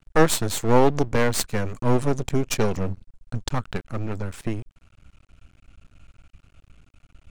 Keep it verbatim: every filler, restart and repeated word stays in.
Ursus rolled the bearskin over the two children and tucked it under their feet.